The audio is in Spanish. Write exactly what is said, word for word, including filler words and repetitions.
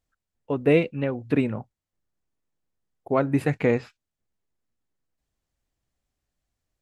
o de neutrino? ¿Cuál dices que es?